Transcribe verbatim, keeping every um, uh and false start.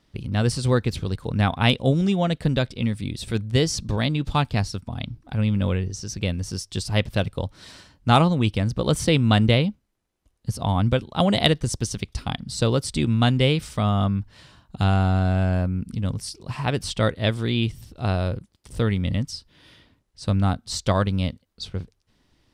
Now, this is where it gets really cool. Now, I only want to conduct interviews for this brand new podcast of mine. I don't even know what it is. This, again, this is just hypothetical. Not on the weekends, but let's say Monday is on, but I want to edit the specific time. So let's do Monday from, um, you know, let's have it start every uh, thirty minutes. So I'm not starting it sort of